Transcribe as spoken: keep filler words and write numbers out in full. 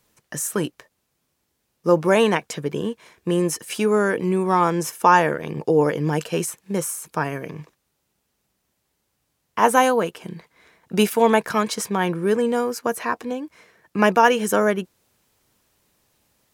asleep. Low brain activity means fewer neurons firing, or in my case, misfiring. As I awaken, before my conscious mind really knows what's happening, my body has already